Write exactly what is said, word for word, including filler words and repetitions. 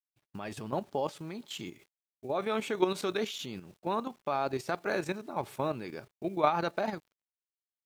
mas eu não posso mentir. O avião chegou no seu destino. Quando o padre se apresenta na alfândega, o guarda pergunta: